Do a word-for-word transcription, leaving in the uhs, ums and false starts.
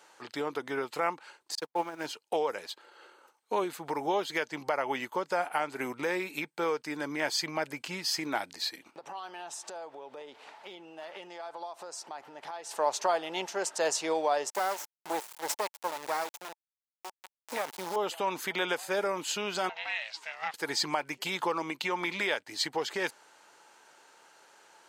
ΗΠΑ, τον κύριο Τραμπ, τις επόμενες ώρες. Ο Υφυπουργός για την παραγωγικότητα, Άντριου Λέι, είπε ότι είναι μια σημαντική συνάντηση. The Prime Minister will be in, in the Oval Office making the case for Australian interests as he always does with respectful engagement. Η αρχηγός των φιλελευθέρων, Σούζαν, δεύτερη σημαντική οικονομική ομιλία της, υποσχέθηκε